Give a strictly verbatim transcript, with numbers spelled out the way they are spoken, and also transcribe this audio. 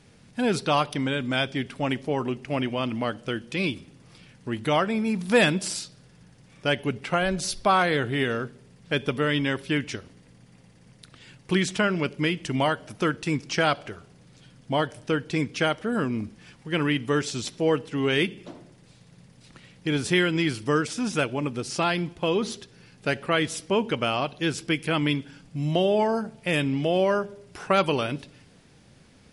and is documented in Matthew twenty-four, Luke twenty-one, and Mark thirteen. Regarding events that would transpire here at the very near future. Please turn with me to Mark the thirteenth chapter. Mark the thirteenth chapter, and we're going to read verses four through eight. It is here in these verses that one of the signposts that Christ spoke about is becoming more and more prevalent